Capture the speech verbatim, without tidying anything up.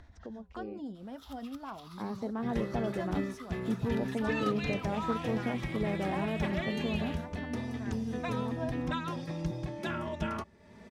como que a ser más abierta a los demás y pudo como que intentaba hacer cosas que le agradaban a las demás personas.